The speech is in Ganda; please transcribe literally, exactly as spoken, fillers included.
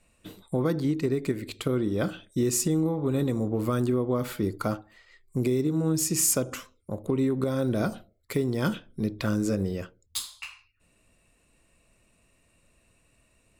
oba giyite Lake Victoria y'esinga obunene mu buvanjuba bwa Afrika ng'eri mu nsi ssatu okuli Uganda, Kenya ne Tanzania.